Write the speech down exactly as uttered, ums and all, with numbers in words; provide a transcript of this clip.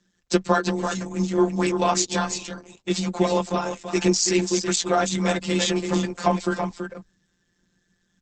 Depart, depart you in your weight loss journey. If you qualify, they can safely prescribe you medication from comfort.